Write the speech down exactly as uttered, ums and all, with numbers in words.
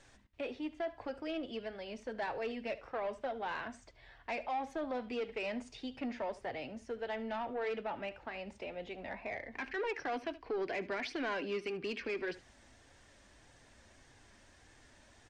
It heats up quickly and evenly, so that way you get curls that last. I also love the advanced heat control settings so that I'm not worried about my clients damaging their hair. After my curls have cooled, I brush them out using Beach Waver's